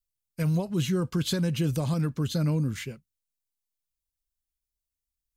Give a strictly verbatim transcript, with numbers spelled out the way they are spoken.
And what was your percentage of the one hundred percent ownership?